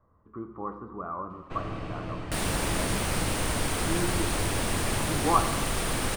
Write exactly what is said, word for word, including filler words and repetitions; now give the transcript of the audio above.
brute force as well, and his fighting style. He won.